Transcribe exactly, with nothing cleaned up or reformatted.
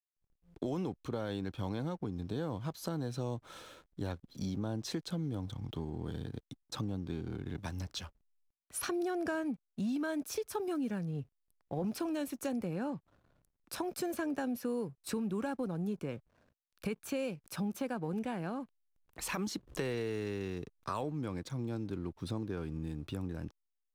온 오프라인을 병행하고 있는데요. 합산해서 약 이만 칠천 명 정도의 청년들을 만났죠. 삼 년간 이만 칠천 명이라니 엄청난 숫자인데요. 청춘 상담소 좀 놀아본 언니들. 대체 정체가 뭔가요? 삼십 대 아홉 명의 청년들로 구성되어 있는 비영리 단체.